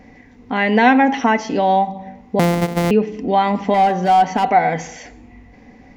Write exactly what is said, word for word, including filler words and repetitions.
I never touch your one for the suburbs.